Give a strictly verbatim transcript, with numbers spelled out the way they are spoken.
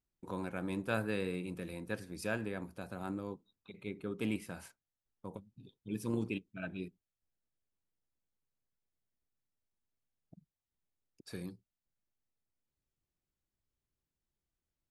con herramientas de inteligencia artificial, digamos, estás trabajando, ¿qué, qué- qué utilizas? ¿O cu- cuáles son útiles para ti? Sí,